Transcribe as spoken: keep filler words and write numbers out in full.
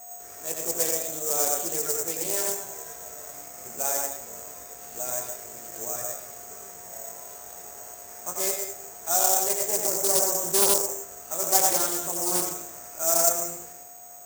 Let's go back to uh, Chile River thing here. Black, black, white. Okay, uh, next step, what I want to do, I would like to